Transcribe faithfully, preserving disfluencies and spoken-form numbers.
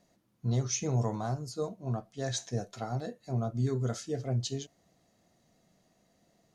Ne uscì un romanzo, una pièce teatrale e una biografia francese.